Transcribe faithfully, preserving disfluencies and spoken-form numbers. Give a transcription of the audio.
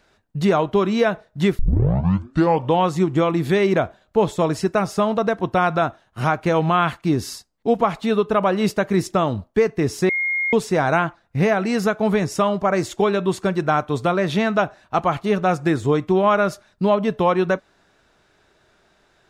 de autoria de Teodósio de Oliveira, por solicitação da deputada Raquel Marques. O Partido Trabalhista Cristão, P T C, do Ceará, realiza a convenção para a escolha dos candidatos da legenda a partir das dezoito horas no auditório da